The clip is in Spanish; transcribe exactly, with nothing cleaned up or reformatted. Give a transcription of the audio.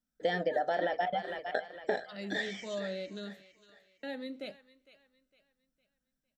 tengan que tapar la cara, la cara, la cara. Ay, sí, pobre, no. Claramente